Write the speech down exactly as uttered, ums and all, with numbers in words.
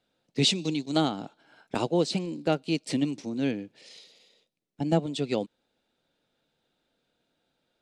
되신 분이구나 라고 생각이 드는 분을 만나본 적이 없